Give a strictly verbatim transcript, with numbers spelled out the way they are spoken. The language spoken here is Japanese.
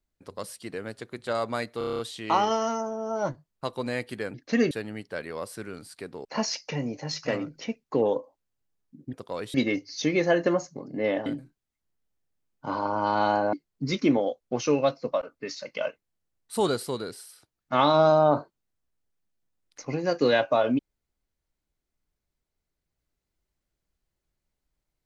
とか好きでめちゃくちゃ毎年あ箱根駅伝テレビ一緒に見たりはするんですけど、確かに確かに、はい、結構とかは一緒で中継されてますもんね。うん、ああ、時期もお正月とかでしたっけあれ。そうですそうです。ああ、それだとやっぱ